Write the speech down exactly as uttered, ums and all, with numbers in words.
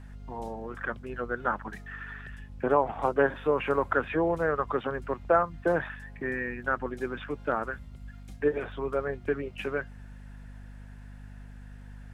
o il cammino del Napoli. Però adesso c'è l'occasione, è un'occasione importante che il Napoli deve sfruttare, deve assolutamente vincere